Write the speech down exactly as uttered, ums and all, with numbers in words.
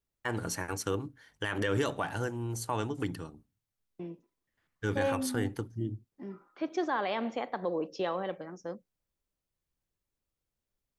ăn ở sáng sớm làm đều hiệu quả hơn so với mức bình thường, Ừ. từ việc Thế học cho đến tập gym. ừ. Thế trước giờ là em sẽ tập vào buổi chiều hay là buổi sáng sớm?